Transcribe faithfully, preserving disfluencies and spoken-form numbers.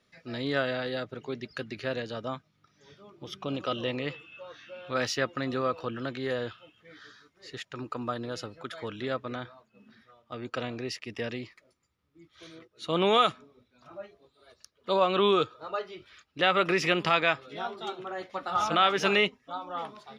नहीं आया या फिर कोई दिक्कत दिखा रहा ज़्यादा, उसको निकाल लेंगे। वैसे अपनी जो है खोलना की है सिस्टम कंबाइन का सब कुछ खोल लिया अपना, अभी करेंगे इसकी तैयारी। सोनू तो अंगरू ले फिर ग्रीस गन ठाका सुना भी सन्नी।